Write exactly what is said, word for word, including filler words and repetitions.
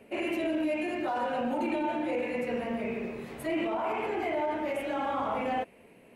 பேரிச்சலும் கேட்குது, காதுல மூடினாலும் பேரிச்சல் தான் கேட்குது. சரி, வாய்க்கு வந்து ஏதாவது பேசலாமா அப்படின்னா